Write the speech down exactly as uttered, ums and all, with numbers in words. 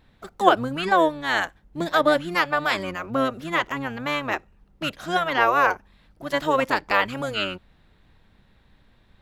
ก็กดมึงไม่ลงอ่ะมึงเอาเบอร์พี่นัทมาใหม่เลยนะเบอร์พี่นัทอันนั้นแม่งแบบปิดเครื่องไปแล้วอ่ะกูจะโทรไปจัดการให้มึงเอง